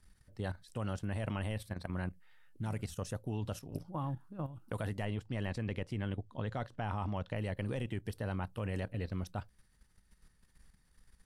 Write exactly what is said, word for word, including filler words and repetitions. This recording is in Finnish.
ja toinen on semmoinen Hermann Hessen semmoinen Narkissos ja kultasuu, wow, joo. joka sitten jäi just mieleen sen takia, että siinä oli, oli kaksi päähahmoa, jotka eli aika niin erityyppistä elämää, toinen eli, eli semmoista